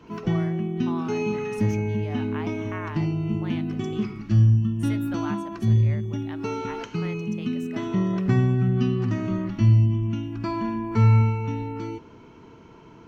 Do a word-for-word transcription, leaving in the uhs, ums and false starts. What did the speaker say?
before on social media, I had planned to take, since the last episode aired with Emily, I had planned to take a scheduled break.